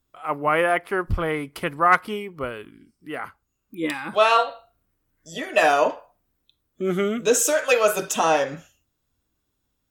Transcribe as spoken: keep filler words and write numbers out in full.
a white actor play Kid Rocky, but yeah. Yeah. Well, you know, mm-hmm. this certainly was a time